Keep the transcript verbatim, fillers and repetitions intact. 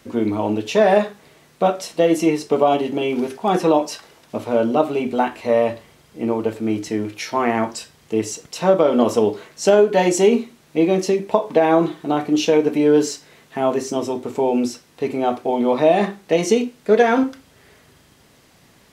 groom her on the chair, but Daisy has provided me with quite a lot of her lovely black hair in order for me to try out this turbo nozzle. So Daisy, are you going to pop down and I can show the viewers how this nozzle performs picking up all your hair? Daisy, go down.